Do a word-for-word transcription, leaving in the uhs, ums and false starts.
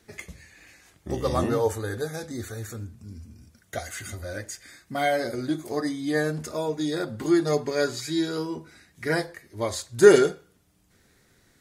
Ook al lang weer overleden, hè? Die heeft een kuifje gewerkt. Maar Luc Orient, al die, hè? Bruno Brazil, Greg was de